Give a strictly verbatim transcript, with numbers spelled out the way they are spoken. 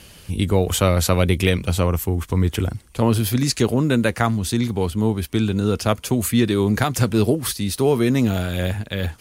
i går, så, så var det glemt, og så var der fokus på Midtjylland. Thomas, hvis vi lige skal runde den der kamp mod Silkeborg, så må vi spille dernede og tabe to fire. Det er jo en kamp, der er blevet rost i store vendinger af, af